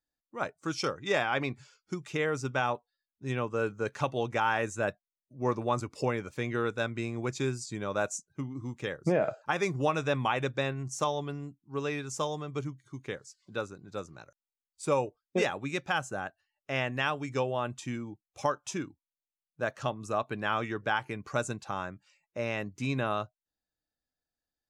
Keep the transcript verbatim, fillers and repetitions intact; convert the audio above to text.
Right, for sure. Yeah, I mean, who cares about, you know, the the couple of guys that were the ones who pointed the finger at them being witches? You know, that's who who cares? Yeah. I think one of them might have been Solomon, related to Solomon, but who who cares? It doesn't it doesn't matter. So, yeah, yeah we get past that. And now we go on to part two that comes up. And now you're back in present time. And Dina